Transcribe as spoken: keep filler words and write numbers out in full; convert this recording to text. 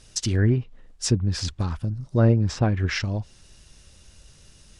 "Dearie," said Missus Boffin, laying aside her shawl.